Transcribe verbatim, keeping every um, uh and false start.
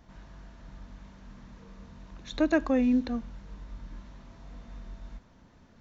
что такое intel